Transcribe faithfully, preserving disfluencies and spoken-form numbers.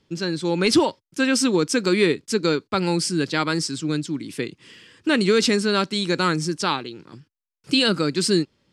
先生说没错，这就是我这个月这个办公室的加班时数跟助理费。那你就会牵涉到第一个当然是诈领嘛，第二个就是